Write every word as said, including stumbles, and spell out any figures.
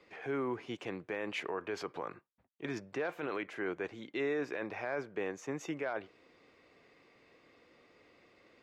who he can bench or discipline. It is definitely true that he is and has been since he got here